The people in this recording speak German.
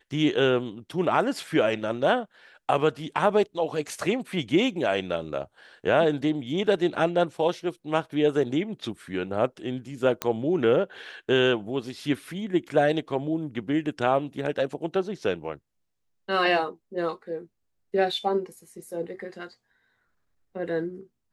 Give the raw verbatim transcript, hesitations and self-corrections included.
Die ähm, tun alles füreinander, aber die arbeiten auch extrem viel gegeneinander. Ja, indem jeder den anderen Vorschriften macht, wie er sein Leben zu führen hat in dieser Kommune, äh, wo sich hier viele kleine Kommunen gebildet haben, die halt einfach unter sich sein wollen. Ah ja, ja, okay. Ja, spannend, dass das sich so entwickelt hat. Aber dann